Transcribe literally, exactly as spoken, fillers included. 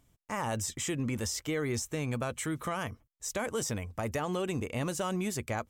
Ads shouldn't be the scariest thing about true crime. Start listening by downloading the Amazon Music app